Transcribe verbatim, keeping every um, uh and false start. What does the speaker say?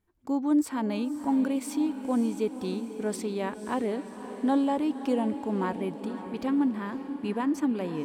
गुबुन सानै कंग्रेसी क'निजेती र'सैया आरो नल्लारी किरण कुमार रेड्डी बिथांमोनहा बिबान सामलायो।